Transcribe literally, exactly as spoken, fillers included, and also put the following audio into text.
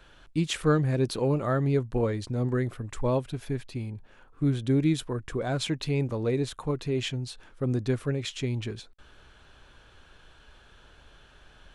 Each firm had its own army of boys numbering from twelve to fifteen, whose duties were to ascertain the latest quotations from the different exchanges.